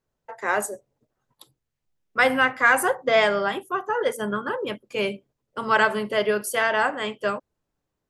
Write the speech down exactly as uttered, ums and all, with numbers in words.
casa. Mas na casa dela, lá em Fortaleza, não na minha, porque eu morava no interior do Ceará, né? Então.